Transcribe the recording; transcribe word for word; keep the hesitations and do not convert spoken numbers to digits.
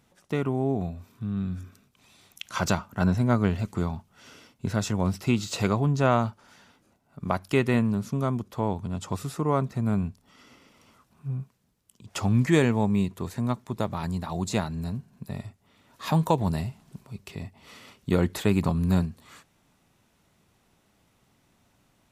그대로 음, 가자라는 생각을 했고요. 이 사실 원스테이지 제가 혼자 맡게 된 순간부터 그냥 저 스스로한테는 음, 정규 앨범이 또 생각보다 많이 나오지 않는 네, 한꺼번에 뭐 이렇게 열 트랙이 넘는